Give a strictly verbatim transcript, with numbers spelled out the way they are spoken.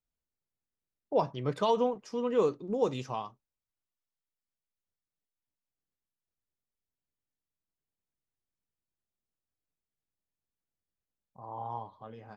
哇，你们高中、初中就有落地窗？哦，好厉害。